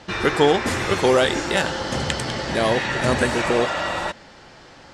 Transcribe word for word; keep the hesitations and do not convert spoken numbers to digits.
We're cool. We're cool, right? Yeah. No, I don't think we're cool.